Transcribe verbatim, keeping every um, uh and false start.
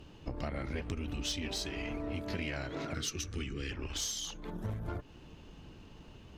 para reproducirse y criar a sus polluelos.